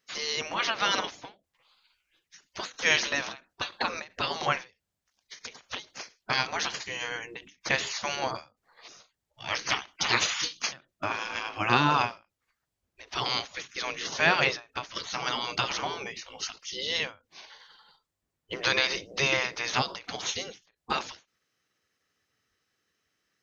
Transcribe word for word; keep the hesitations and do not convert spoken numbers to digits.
Si moi j'avais un enfant, je pense que je l'élèverais pas comme mes parents m'ont élevé. Je t'explique. Euh, moi j'ai reçu une éducation, euh, euh, je dirais classique. Euh, voilà. euh, Mes parents ont fait ce qu'ils ont dû faire, et ils n'avaient pas forcément énormément d'argent, mais ils s'en ont sortis. euh, Ils me donnaient des, des, des ordres, des consignes. Pas